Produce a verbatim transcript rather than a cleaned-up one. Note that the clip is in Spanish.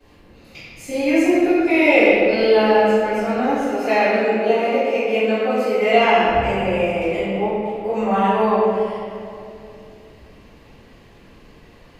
Sí, yo siento que las personas, o sea, l la gente que que no considera, eh, el pop como algo